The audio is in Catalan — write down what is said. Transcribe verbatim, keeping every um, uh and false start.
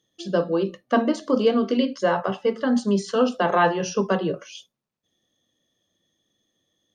grups de vuit també es podien utilitzar per fer transmissors de ràdio superiors.